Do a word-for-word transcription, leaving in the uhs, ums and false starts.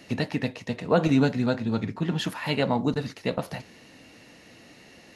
تك تك تك، واجري واجري واجري واجري، كل ما اشوف حاجه موجوده في الكتاب افتح